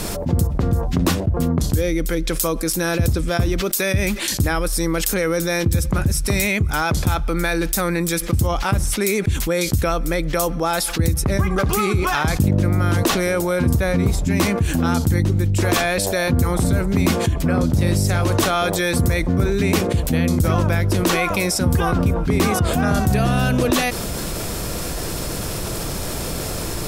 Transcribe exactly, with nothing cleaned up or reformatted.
Bigger picture focus, now that's a valuable thing. Now I see much clearer than just my esteem. I pop a melatonin just before I sleep. Wake up, make dope, wash, rinse, and repeat. I keep the mind clear with a steady stream. I pick up the trash that don't serve me. Notice how it's all just make believe. Then go back to making some funky beats. I'm done with that.